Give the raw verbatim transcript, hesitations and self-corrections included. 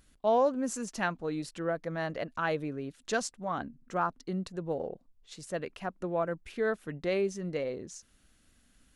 Old Missus Temple used to recommend an ivy leaf, just one, dropped into the bowl. She said it kept the water pure for days and days.